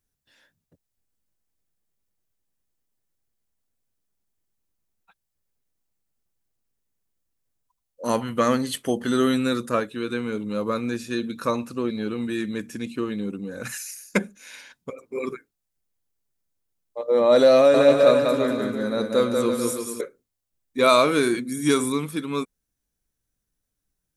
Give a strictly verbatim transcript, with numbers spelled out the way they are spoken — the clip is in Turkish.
Abi ben hiç popüler oyunları takip edemiyorum ya. Ben de şey bir Counter oynuyorum, bir Metin iki oynuyorum yani. Ben de orada hala hala Counter oynuyorum yani. Hatta biz ofis... Ya abi biz yazılım firması